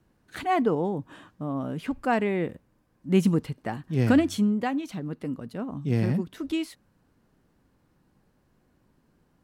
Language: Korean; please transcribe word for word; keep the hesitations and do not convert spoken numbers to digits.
하나도 어, 효과를 내지 못했다. 예. 그거는 진단이 잘못된 거죠. 예. 결국 투기